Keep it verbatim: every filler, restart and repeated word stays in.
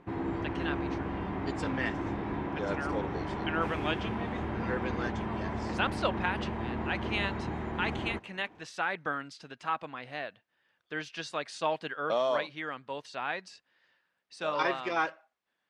That cannot be true. It's a myth. It's yeah, an, it's ur an urban legend, maybe? An urban legend, yes. Because I'm still patching, man. I can't, I can't connect the sideburns to the top of my head. There's just like salted earth oh. right here on both sides. So I've um, got,